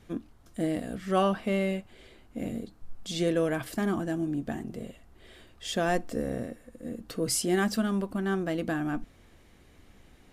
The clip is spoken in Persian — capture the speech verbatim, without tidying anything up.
راه جلو رفتن آدم رو میبنده. شاید توصیه نتونم بکنم ولی بر من